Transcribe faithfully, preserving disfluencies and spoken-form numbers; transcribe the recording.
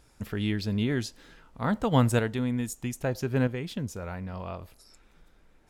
for years and years aren't the ones that are doing these these types of innovations that I know of.